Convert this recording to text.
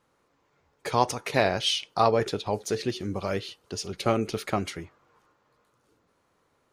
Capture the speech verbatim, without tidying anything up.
Carter Cash arbeitet hauptsächlich im Bereich des Alternative Country.